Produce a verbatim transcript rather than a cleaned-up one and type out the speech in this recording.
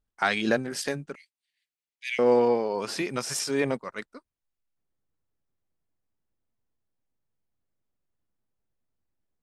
águila en el centro. Pero sí, no sé si estoy en lo correcto.